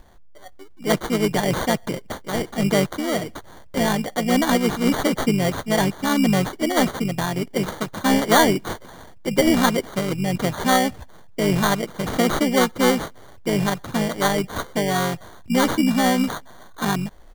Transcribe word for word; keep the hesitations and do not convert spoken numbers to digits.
just really dissect it, right, and go through it. And when I was researching this, what I found the most interesting about it is for current rights. They have it for mental health, they have it for social workers, they have current rights for nursing homes, um,